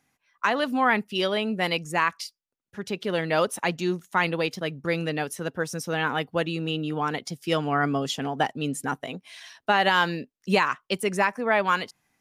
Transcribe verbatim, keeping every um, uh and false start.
I live more on feeling than exact particular notes. I do find a way to like bring the notes to the person so they're not like, what do you mean you want it to feel more emotional? That means nothing. But um, yeah, it's exactly where I want it to